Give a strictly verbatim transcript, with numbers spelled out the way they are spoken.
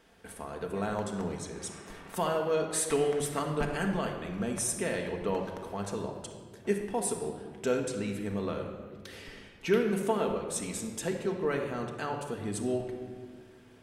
of loud noises. Fireworks, storms, thunder and lightning may scare your dog quite a lot. If possible, don't leave him alone. During the fireworks season, take your greyhound out for his walk